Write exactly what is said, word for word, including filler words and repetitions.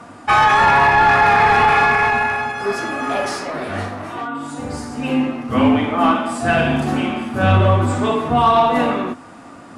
Going on seventeen fellows will fall in